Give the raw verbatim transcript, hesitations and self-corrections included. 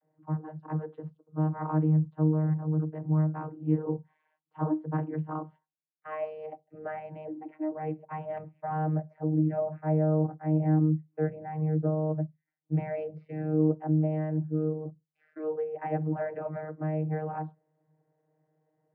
foremost, I would just love our audience to learn a little bit more about you. Tell us about yourself. I, my name is McKenna Wright. I am from Toledo, Ohio. I am thirty-nine years old, married to a man who truly I have learned over my hair loss